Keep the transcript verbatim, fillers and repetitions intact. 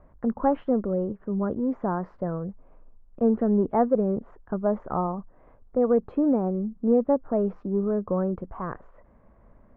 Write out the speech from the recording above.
Unquestionably, from what you saw, Stone, and from the evidence of us all, there were two men near the place you were going to pass.